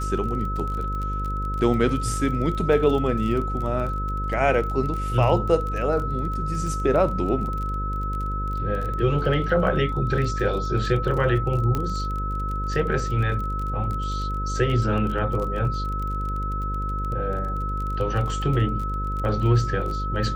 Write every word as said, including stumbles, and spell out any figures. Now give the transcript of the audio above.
Será um monitor, cara. Tenho medo de ser muito megalomaníaco, mas, cara, quando falta uhum. tela é muito desesperador, mano. É, eu nunca nem trabalhei com três telas. Eu sempre trabalhei com duas. Sempre assim, né? Há uns seis anos já, pelo menos. É, então já acostumei com as duas telas. Mas